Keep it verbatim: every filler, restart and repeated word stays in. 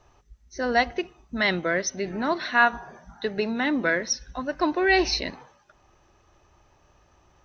Selected members did not have to be members of the corporation.